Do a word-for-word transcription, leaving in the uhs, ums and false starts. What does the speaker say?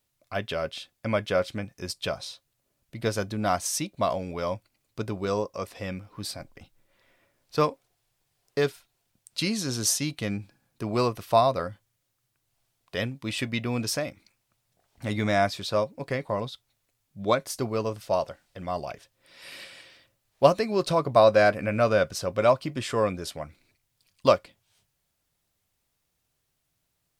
I judge, and my judgment is just, because I do not seek my own will, but the will of him who sent me. So, if Jesus is seeking the will of the Father, then we should be doing the same. Now you may ask yourself, okay, Carlos, what's the will of the Father in my life? Well, I think we'll talk about that in another episode, but I'll keep it short on this one. Look,